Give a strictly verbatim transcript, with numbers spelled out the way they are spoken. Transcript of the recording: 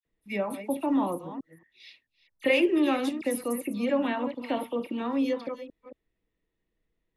avião ficou famosa. três milhões de pessoas seguiram ela, porque ela falou que não ia trocar